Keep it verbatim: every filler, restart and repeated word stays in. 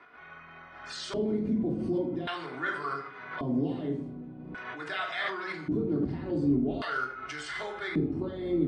So many people float down the river of life without ever even putting their paddles in the water, just hoping and praying